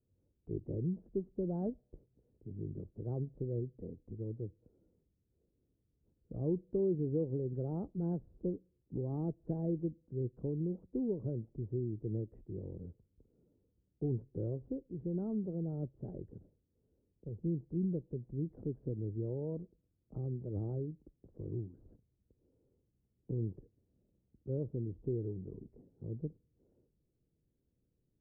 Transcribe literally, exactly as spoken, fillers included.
die dämpft auf der Welt, die sind auf der ganzen Welt tätig. Oder? Das Auto ist so ein Gradmesser, der anzeigt, wie die Konjunktur könnte sein in den nächsten Jahren. Und die Börse ist ein anderer Anzeiger. Das nimmt immer die Entwicklung so ein Jahr, anderthalb voraus. Und die Börse ist sehr unruhig, oder?